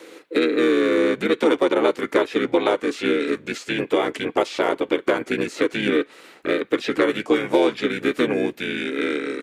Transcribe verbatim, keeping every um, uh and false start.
Eh, direttore, poi tra l'altro il carcere Bollate si è distinto anche in passato per tante iniziative eh, per cercare di coinvolgere i detenuti, eh,